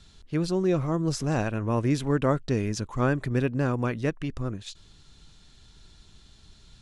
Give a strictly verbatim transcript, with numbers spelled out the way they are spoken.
He was only a harmless lad, and while these were dark days, a crime committed now might yet be punished.